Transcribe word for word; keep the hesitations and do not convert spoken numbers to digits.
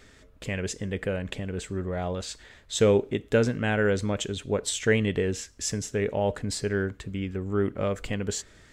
Cannabis indica and Cannabis ruderalis. So it doesn't matter as much as what strain it is, since they all consider to be the root of Cannabis